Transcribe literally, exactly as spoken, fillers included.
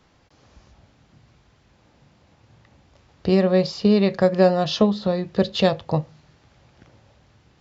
первая серия когда нашел свою перчатку